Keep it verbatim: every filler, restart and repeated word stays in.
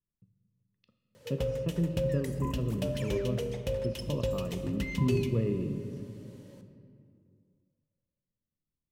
That second fidelity element, however, is qualified in two ways.